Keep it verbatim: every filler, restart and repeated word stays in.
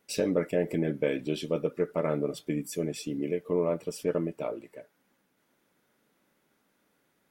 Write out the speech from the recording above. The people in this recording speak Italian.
Sembra che anche nel Belgio si vada preparando una spedizione simile con un'altra sfera metallica.